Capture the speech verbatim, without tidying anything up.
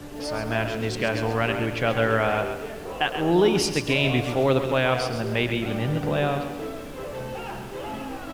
So I imagine these guys will run into each other uh, at least a game before the playoffs and then maybe even in the playoffs.